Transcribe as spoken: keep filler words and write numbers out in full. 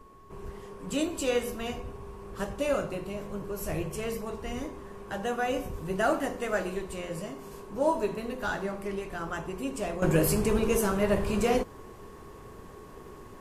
जिन chairs में हत्थे होते थे उनको साइड चेयर्स बोलते हैं। अदरवाइज विदाउट हत्थे वाली जो चेयर्स हैं वो विभिन्न कार्यों के लिए काम आती थी, चाहे वो ड्रेसिंग टेबल के सामने रखी जाए